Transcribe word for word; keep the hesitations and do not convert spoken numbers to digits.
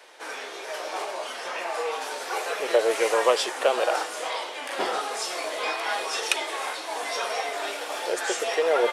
Ilagay ko baba si camera. Este pequeño